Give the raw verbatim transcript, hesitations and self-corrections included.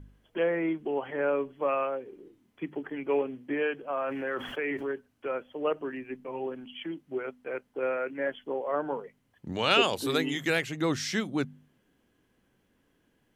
They will have, uh, people can go and bid on their favorite uh, celebrity to go and shoot with at the Nashville Armory. Wow, so then you can actually go shoot with